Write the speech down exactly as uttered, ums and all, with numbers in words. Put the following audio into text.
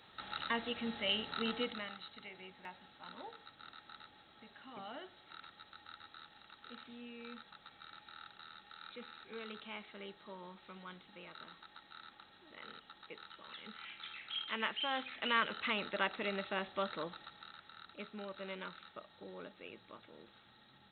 As you can see, we did manage to do these without a funnel, because if you just really carefully pour from one to the other, then it's fine. And that first amount of paint that I put in the first bottle is more than enough for all of these bottles.